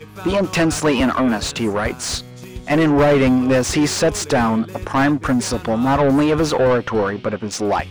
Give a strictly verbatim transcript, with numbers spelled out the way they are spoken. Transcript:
Be intensely in earnest, he writes. And in writing this, he sets down a prime principle not only of his oratory, but of his life.